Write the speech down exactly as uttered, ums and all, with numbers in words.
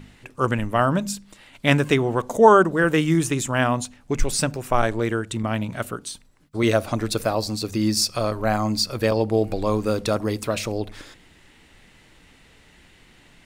urban environments, and that they will record where they use these rounds, which will simplify later demining efforts. We have hundreds of thousands of these uh, rounds available below the D U D rate threshold.